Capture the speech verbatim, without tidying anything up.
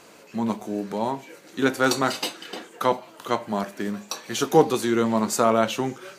Monacóba, illetve ez már Cap, Cap Martin. És a Côte d'Azurön van a szállásunk,